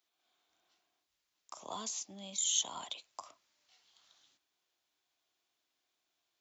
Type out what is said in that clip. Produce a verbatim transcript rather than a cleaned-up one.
классный шарик